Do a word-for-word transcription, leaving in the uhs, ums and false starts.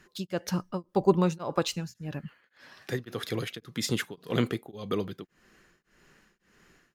tíkat pokud možno opačným směrem. Teď by to chtělo ještě tu písničku od Olympiku a bylo by to